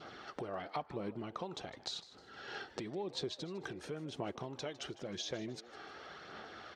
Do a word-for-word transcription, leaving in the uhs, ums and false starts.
where I upload my contacts. The award system confirms my contacts with those same